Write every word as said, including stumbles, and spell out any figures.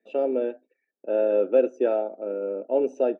Wersja on-site